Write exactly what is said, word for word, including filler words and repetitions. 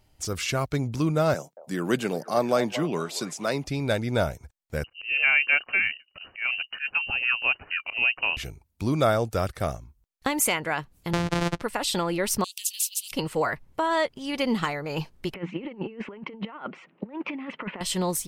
of shopping Blue Nile, the original online jeweler since nineteen ninety-nine. That's Blue Nile dot com. I'm Sandra, and I'm a professional your small business was looking for. But you didn't hire me because you didn't use LinkedIn Jobs. LinkedIn has professionals